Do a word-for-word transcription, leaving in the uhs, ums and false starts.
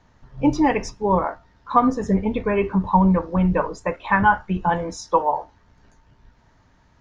Internet Explorer comes as an integrated component of Windows that cannot be uninstalled.